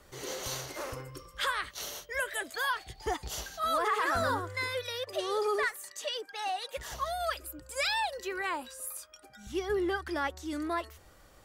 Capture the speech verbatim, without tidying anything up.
Ha! Look at that! Oh, wow. No, Loopy, Ooh. That's too big. Oh, it's dangerous. You look like you might